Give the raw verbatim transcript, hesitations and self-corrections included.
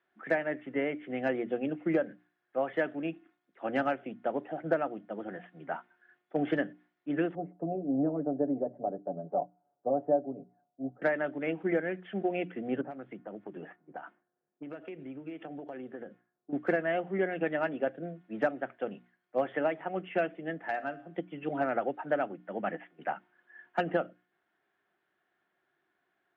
우크라이나 지대에 진행할 예정인 훈련, 러시아군이 겨냥할 수 있다고 판단하고 있다고 전했습니다. 통신은 이들 소식통이 익명을 전제로 이같이 말했다면서 러시아군이 우크라이나군의 훈련을 침공의 빌미로 삼을 수 있다고 보도했습니다. 이 밖에 미국의 정보 관리들은 우크라이나의 훈련을 겨냥한 이 같은 위장작전이 러시아가 향후 취할 수 있는 다양한 선택지 중 하나라고 판단하고 있다고 말했습니다. 한편